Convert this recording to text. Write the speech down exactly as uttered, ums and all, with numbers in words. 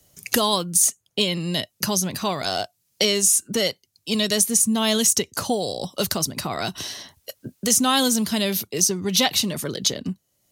gods in cosmic horror is that, you know, there's this nihilistic core of cosmic horror. This nihilism kind of is a rejection of religion.